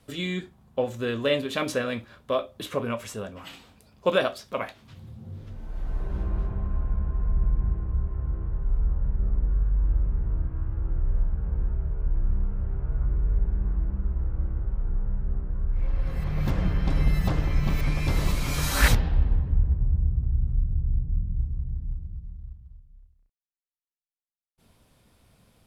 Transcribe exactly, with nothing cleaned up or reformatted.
Review of the lens which I'm selling, but it's probably not for sale anymore. Hope that helps. Bye bye.